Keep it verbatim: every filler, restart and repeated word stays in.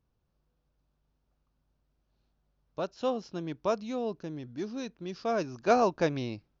под соснами под елками бежит мешать с галками